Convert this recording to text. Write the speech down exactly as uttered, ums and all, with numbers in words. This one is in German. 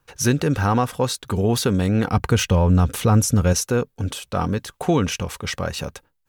sind im Permafrost große Mengen abgestorbener Pflanzenreste und damit Kohlenstoff gespeichert.